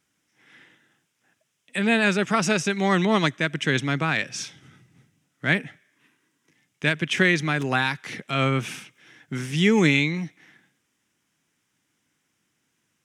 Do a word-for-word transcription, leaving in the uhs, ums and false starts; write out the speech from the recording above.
And then as I process it more and more, I'm like, that betrays my bias, right? That betrays my lack of viewing